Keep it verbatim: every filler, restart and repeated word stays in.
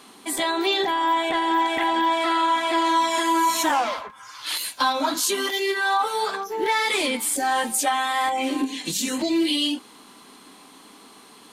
Tell me lies. I want you to know that it's our time, you and me.